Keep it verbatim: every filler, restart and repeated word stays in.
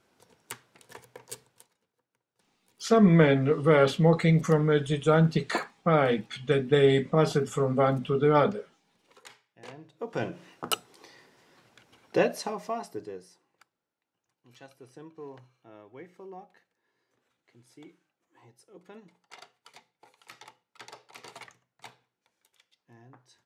Some men were smoking from a gigantic pipe that they passed from one to the other. And open. That's how fast it is. Just a simple uh, wafer lock. You can see it's open. And